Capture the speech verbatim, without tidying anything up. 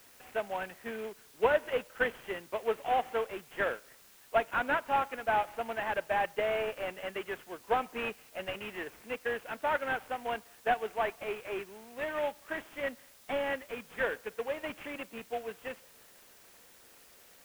someone who was a Christian but was also a jerk. Like, I'm not talking about someone that had a bad day and, and they just were grumpy and they needed a Snickers. I'm talking about someone that was like a, a literal Christian and a jerk, that the way they treated people was just